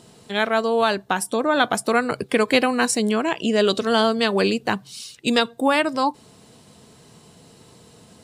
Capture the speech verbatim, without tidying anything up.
agarrado al pastor o a la pastora, no, creo que era una señora, y del otro lado mi abuelita. Y me acuerdo